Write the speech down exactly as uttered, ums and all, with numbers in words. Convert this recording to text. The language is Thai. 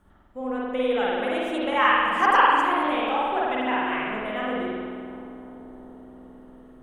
วงดนตรีเหรอไม่ได้คิดเลยอ่ะถ้าจับที่ชายทะเลก็ควรเป็นแบบไหนคุณแนะนำหน่อยดิ